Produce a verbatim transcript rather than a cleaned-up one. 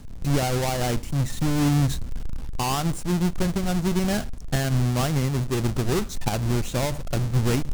D I Y I T series on three D printing on ZDNet, and my name is David Gewirtz. Have yourself a great